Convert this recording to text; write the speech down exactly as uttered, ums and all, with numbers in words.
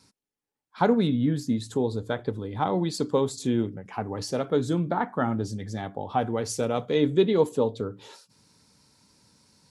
how do we use these tools effectively? How are we supposed to, like, how do I set up a Zoom background as an example? How do I set up a video filter?